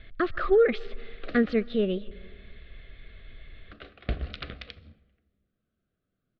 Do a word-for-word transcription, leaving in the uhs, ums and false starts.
Of course, answered Katie.